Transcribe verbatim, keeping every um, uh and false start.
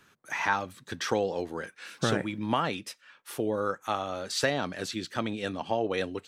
have control over it. Right. So we might, for uh, Sam, as he's coming in the hallway and looking